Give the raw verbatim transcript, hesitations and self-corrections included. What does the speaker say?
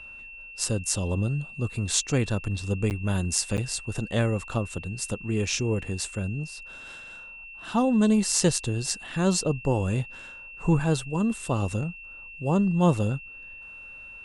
said Solomon, looking straight up into the big man's face with an air of confidence that reassured his friends. "How many sisters has a boy who has one father, one mother,